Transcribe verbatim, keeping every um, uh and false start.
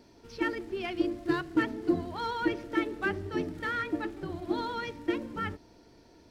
Сначала певица, постой, стань, постой, стань, постой, стань, постой.